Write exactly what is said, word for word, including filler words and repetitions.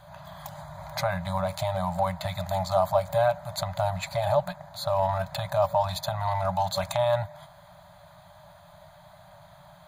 Try to do what I can to avoid taking things off like that, but sometimes you can't help it. So I'm going to take off all these ten millimeter bolts I can.